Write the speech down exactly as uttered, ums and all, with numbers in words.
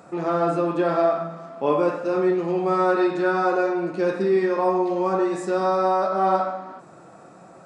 منها زوجها وبث منهما رجالا كثيرا ونساء